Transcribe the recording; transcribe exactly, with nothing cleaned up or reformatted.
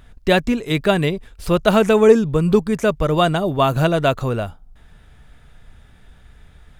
त्यातील एकाने स्वतःजवळील बंदुकीचा परवाना वाघाला दाखवला.